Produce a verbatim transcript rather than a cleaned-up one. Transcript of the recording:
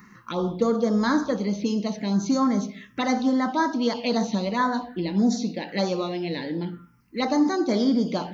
autor de más de trescientas canciones, para quien la patria era sagrada y la música la llevaba en el alma. La cantante lírica